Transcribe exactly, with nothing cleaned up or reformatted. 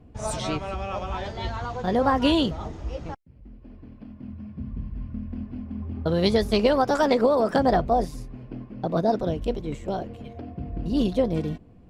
Halo pagi. Avevi seguito ma tocca le go camera pos. A badar por aqui pediu choque. Ih, Johnny.